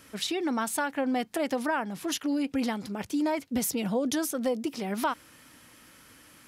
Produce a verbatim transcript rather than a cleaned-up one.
përfshirë në masakrën me tre të vrarë në Fushkruj, Brillant Martinajt, Besmir Hoxhës dhe Dikler Va.